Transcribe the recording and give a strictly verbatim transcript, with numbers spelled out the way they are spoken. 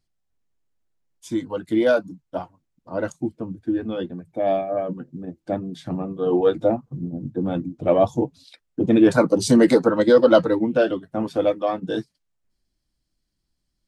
Sí, igual quería, ah, ahora justo me estoy viendo de que me está, me, me están llamando de vuelta en el tema del trabajo. Lo tiene que dejar, pero sí me quedo, pero me quedo con la pregunta de lo que estamos hablando antes.